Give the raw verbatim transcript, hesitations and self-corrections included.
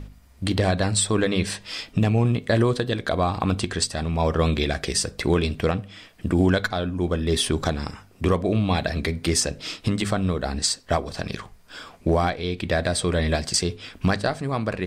Gidaadaan Soolaniif namoonni dhaloota jalqabaa amantii kiristaanummaa warra wangeelaa keessatti waliin turan duula qaalluu balleessuu kana dura bu'ummaadhaan gaggeessan injifannoodhaanis raawwataniiru. Waa'ee Gidaadaa Soolan ilaalchisee macaafni waan barreeffame